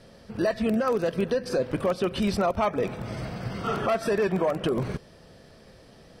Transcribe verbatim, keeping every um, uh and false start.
let you know that we did that because your key is now public. But they didn't want to.